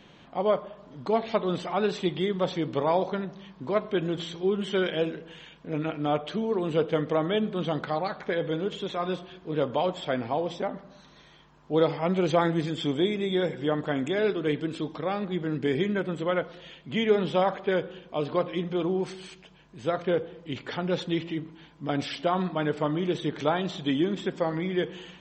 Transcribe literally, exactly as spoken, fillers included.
Aber Gott hat uns alles gegeben, was wir brauchen. Gott benutzt unsere Natur, unser Temperament, unseren Charakter. Er benutzt das alles und er baut sein Haus, ja. Oder andere sagen, wir sind zu wenige, wir haben kein Geld, oder ich bin zu krank, ich bin behindert und so weiter. Gideon sagte, als Gott ihn beruft, sagte, ich kann das nicht, mein Stamm, meine Familie ist die kleinste, die jüngste Familie,